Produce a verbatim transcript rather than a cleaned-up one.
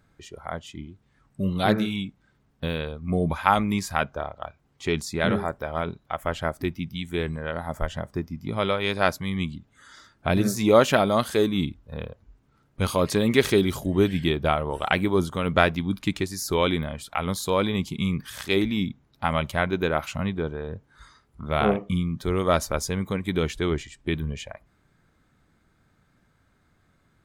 یا هر چی اونقدی مبهم نیست. حداقل چلسی رو حداقل هفت هفته دیدی، ورنر رو هفت هفته دیدی، حالا یه تصمیم میگیری. ولی زیاش الان خیلی به خاطر اینکه خیلی خوبه دیگه، در واقع اگه بازیکن بدی بود که کسی سوالی نداشت. الان سوال اینه که این خیلی عملکرد درخشانی داره و این تو رو وسوسه میکنه که داشته باشیش بدون شک.